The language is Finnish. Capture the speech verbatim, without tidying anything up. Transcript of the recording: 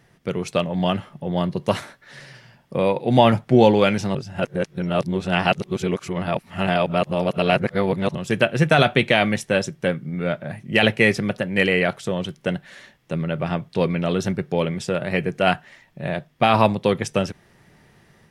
perustan oman, oman, tota, oman puolueen, niin sanotaan, että hän ovat tällä hetkellä sitä, sitä läpikäymistä, ja sitten myö, jälkeisemmät neljä jaksoa on sitten tämmöinen vähän toiminnallisempi puoli, missä heitetään päähahmot oikeastaan